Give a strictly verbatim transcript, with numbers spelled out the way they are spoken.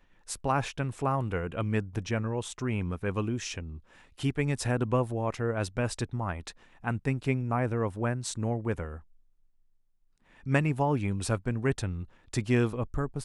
splashed and floundered amid the general stream of evolution, keeping its head above water as best it might, and thinking neither of whence nor whither. Many volumes have been written to give a purpose